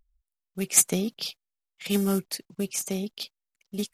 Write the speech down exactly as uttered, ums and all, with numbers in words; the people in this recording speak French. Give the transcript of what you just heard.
Wixstake, Remote Wixstake, Liquid